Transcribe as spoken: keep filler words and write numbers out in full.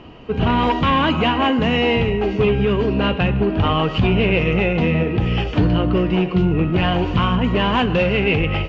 葡萄啊呀嘞，唯有那白葡萄甜。葡萄沟的姑娘啊呀嘞。